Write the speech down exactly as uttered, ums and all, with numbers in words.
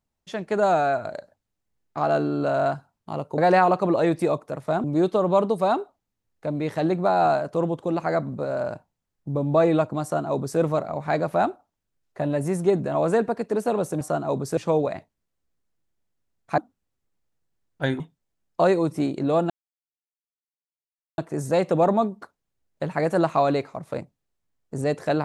عشان كده على ال على حاجه ليها علاقه بالاي او تي اكتر، فاهم؟ كمبيوتر برضو، فاهم؟ كان بيخليك بقى تربط كل حاجه ب بموبايلك مثلا او بسيرفر او حاجه، فاهم؟ كان لذيذ جدا، هو زي الباكيت تريسر بس مثلا، او بسيرش هو يعني ايوه. اي او تي اللي هو انك ازاي تبرمج الحاجات اللي حواليك حرفيا، ازاي تخلي